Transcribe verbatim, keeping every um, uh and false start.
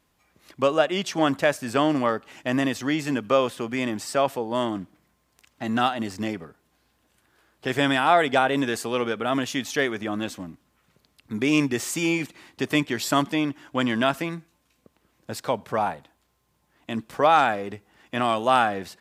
But let each one test his own work, and then his reason to boast will be in himself alone and not in his neighbor. Okay, family, I already got into this a little bit, but I'm going to shoot straight with you on this one. Being deceived to think you're something when you're nothing, that's called pride. And pride in our lives